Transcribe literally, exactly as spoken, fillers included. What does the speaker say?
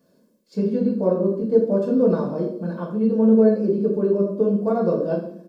সেটি যদি পরবর্তীতে পছন্দ না হয়, মানে আপনি যদি মনে করেন এটিকে পরিবর্তন করা দরকার,